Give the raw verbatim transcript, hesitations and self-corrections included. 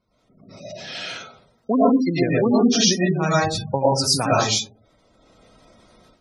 und in der Unbeschnittenheit unseres Fleisches.